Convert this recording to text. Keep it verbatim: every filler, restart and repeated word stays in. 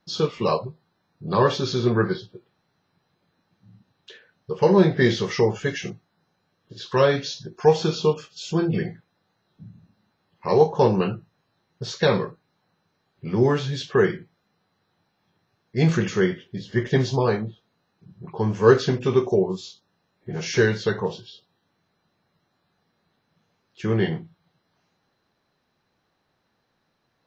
Self-Love, Narcissism Revisited. The following piece of short fiction describes the process of swindling. How a conman, a scammer, lures his prey, infiltrates his victim's mind, and converts him to the cause in a shared psychosis. Tune in.